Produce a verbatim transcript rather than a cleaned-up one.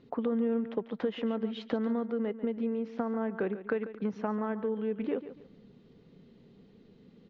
kullanıyorum. Toplu taşımada hiç tanımadığım, etmediğim insanlar, garip garip insanlar da oluyor biliyorsun.